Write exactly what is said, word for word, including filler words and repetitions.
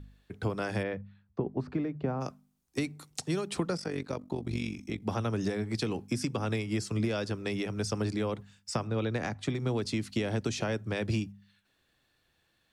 fit होना है, तो उसके लिए क्या एक यू नो छोटा सा एक आपको भी एक बहाना मिल जाएगा कि चलो इसी बहाने ये सुन लिया आज हमने, ये हमने समझ लिया और सामने वाले ने एक्चुअली में वो अचीव किया है, तो शायद मैं भी